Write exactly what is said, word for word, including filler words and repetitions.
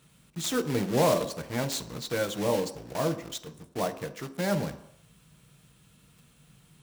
He certainly was the handsomest as well as the largest of the flycatcher family.